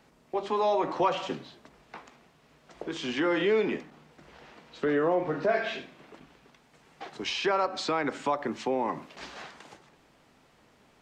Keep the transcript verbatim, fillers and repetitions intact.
What's with all the questions? This is your union. It's for your own protection. So shut up and sign the fucking form.